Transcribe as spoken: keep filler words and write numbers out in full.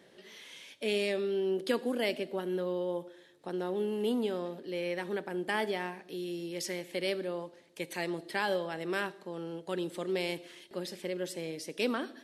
Eh, ¿Qué ocurre? Que cuando, cuando a un niño le das una pantalla y ese cerebro, que está demostrado además con, con informes, con ese cerebro se, se quema,